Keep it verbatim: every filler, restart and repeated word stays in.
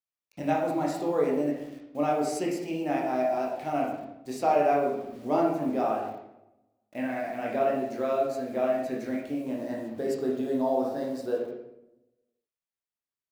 And that was my story. And then when I was sixteen, I, I, I kind of decided I would run from God. And I, and I got into drugs and got into drinking and, and basically doing all the things that